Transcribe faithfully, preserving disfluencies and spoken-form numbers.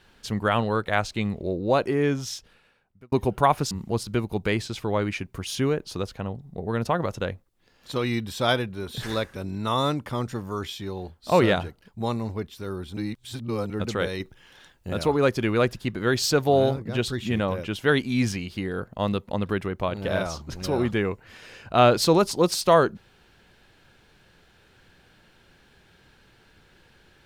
some groundwork asking, well, what is biblical prophecy? What's the biblical basis for why we should pursue it? So that's kind of what we're going to talk about today. So you decided to select a non-controversial oh, subject, yeah. one on which there was no under that's debate. Right. Yeah. That's what we like to do. We like to keep it very civil, well, just you know, that. just very easy here on the on the Bridgeway podcast. Yeah, That's yeah. what we do. Uh, so let's let's start.